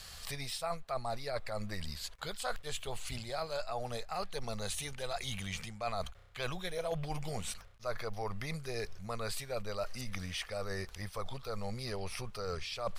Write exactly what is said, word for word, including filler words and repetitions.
Trisanta Maria Candelis. Cărțac este o filială a unei alte mănăstiri de la Igriș, din Banat. Călugării erau burgunzi. Dacă vorbim de mănăstirea de la Igriș, care e făcută în o mie o sută șapte